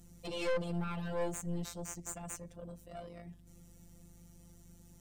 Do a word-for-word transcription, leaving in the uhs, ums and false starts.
Video name motto is initial success or total failure.